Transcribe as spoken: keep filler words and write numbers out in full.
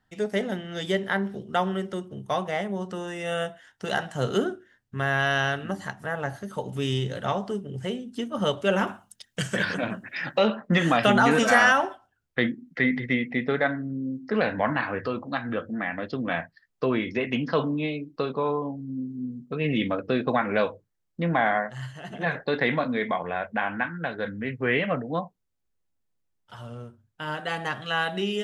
Thì tôi thấy là người dân ăn cũng đông nên tôi cũng có ghé vô tôi ờ, tôi ăn thử, mà nó thật ra là cái khẩu vị ở đó tôi cũng thấy chưa có hợp cho lắm. Ơ nhưng mà Còn hình ông như thì là sao? thì thì thì thì, thì tôi đang, tức là món nào thì tôi cũng ăn được, mà nói chung là tôi dễ tính không ấy, tôi có có cái gì mà tôi không ăn được đâu. Nhưng mà ý là tôi thấy mọi người bảo là Đà Nẵng là gần với Huế mà đúng không? Ờ, à, Đà Nẵng là đi